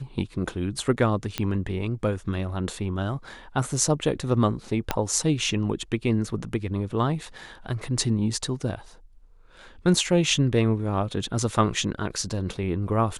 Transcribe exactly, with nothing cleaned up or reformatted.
he concludes, regard the human being, both male and female, as the subject of a monthly pulsation which begins with the beginning of life and continues till death. Menstruation being regarded as a function accidentally engrafted